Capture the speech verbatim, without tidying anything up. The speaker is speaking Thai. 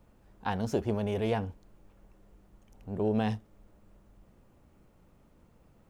อ่านหนังสือพิมพ์วันนี้หรือยังรู้ไหม